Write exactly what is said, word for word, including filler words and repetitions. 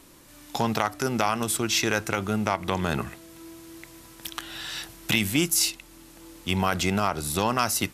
contractând anusul și retrăgând abdomenul. Priviți imaginar zona situată